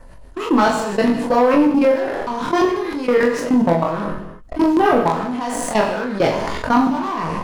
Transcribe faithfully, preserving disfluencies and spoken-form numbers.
I must have been flowing here a hundred years and more, and no one has ever yet come by.